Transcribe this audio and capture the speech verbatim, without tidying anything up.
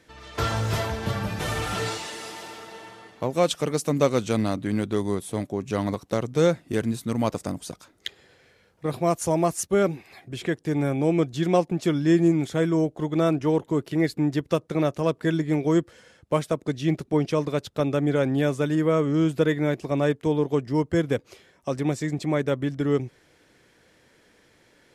Алгач Кыргызстандагы жана дүйнөдөгү соңку жаңылыктарды Эрнис Нурматовдон уксак. Рахмат, саламатсызбы? Бишкектин номер жыйырма алтынчы Ленин шайлоо округунан жогорку кеңештин депутаттыгына талапкерлигин коюп, баштапкы жыйынтык боюнча алдыга чыккан Дамира Ниязалиева өз дарегине айтылган айыптоолорго жооп берди. Ал жыйырма сегизинчи майда билдирүү